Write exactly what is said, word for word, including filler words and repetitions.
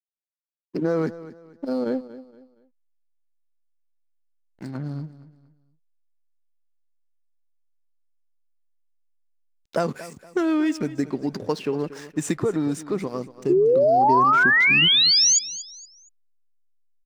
Ah ouais. Ah ouais. Ah. Ah ouais, ah ouais, ils se mettent des gros trois sur vingt. Et c'est quoi le, c'est quoi genre un thème dans les Rennes Shopping?